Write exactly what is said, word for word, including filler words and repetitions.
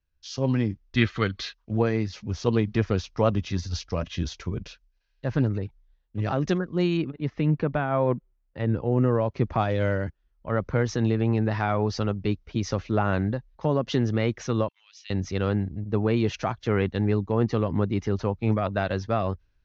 so many different ways with so many different strategies and strategies to it. Definitely. Yeah. Ultimately, when you think about an owner-occupier or a person living in the house on a big piece of land, call options makes a lot more sense, you know, and the way you structure it, and we'll go into a lot more detail talking about that as well.